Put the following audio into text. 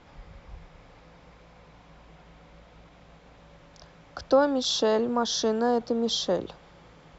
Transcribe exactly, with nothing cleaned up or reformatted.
кто мишель машина это мишель